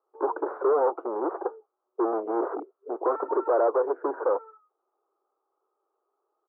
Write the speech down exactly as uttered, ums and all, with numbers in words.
Porque sou um alquimista? Ele disse enquanto preparava a refeição.